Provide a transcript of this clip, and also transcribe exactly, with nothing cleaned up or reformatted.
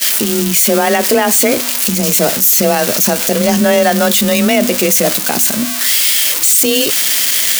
y se va a la clase y ahí se va, se va, o sea, terminas nueve de la noche, nueve y media, te quieres ir a tu casa, ¿no? Si